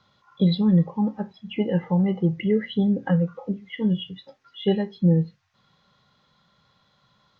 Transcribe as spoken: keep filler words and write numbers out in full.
Ils ont une grande aptitude à former des biofilms avec production de substances gélatineuses.